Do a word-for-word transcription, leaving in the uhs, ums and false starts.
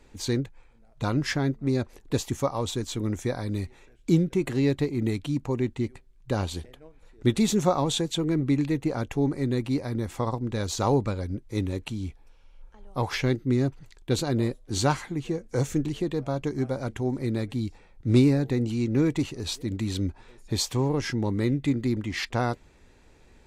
sind, dann scheint mir, dass die Voraussetzungen für eine integrierte Energiepolitik da sind. Mit diesen Voraussetzungen bildet die Atomenergie eine Form der sauberen Energie. Auch scheint mir, dass eine sachliche, öffentliche Debatte über Atomenergie mehr denn je nötig ist in diesem historischen Moment, in dem die Staaten